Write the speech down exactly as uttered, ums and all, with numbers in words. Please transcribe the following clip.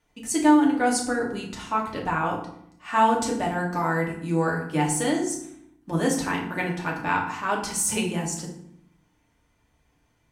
Weeks ago in Growth Spurt, we talked about how to better guard your yeses. Well, this time we're going to talk about how to say yes to